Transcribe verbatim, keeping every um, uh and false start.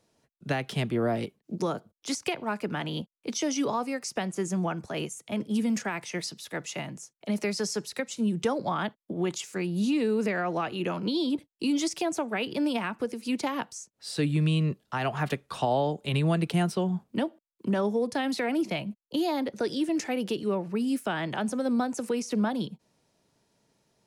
That can't be right. Look, just get Rocket Money. It shows you all of your expenses in one place and even tracks your subscriptions. And if there's a subscription you don't want, which for you, there are a lot you don't need, you can just cancel right in the app with a few taps. So you mean I don't have to call anyone to cancel? Nope. No hold times or anything. And they'll even try to get you a refund on some of the months of wasted money.